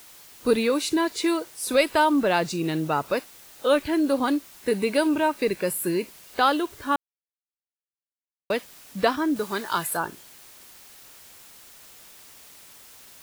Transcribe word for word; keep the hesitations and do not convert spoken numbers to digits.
पुरयोशना छ श्वेतांबराजीनन बापत ٲٹھن دۄہن تہٕ دِگمبرا فرقس سۭتۍ تعلق تھاوان دہن دۄہن آسان۔